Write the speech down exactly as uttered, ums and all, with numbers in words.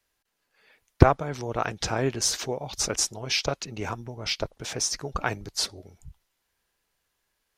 Dabei wurde ein Teil des Vororts als Neustadt in die Hamburger Stadtbefestigung einbezogen.